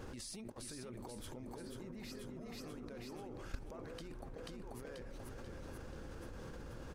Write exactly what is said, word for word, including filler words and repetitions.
e cinco a seis helicópteros como esses e distribuir no interior para que, que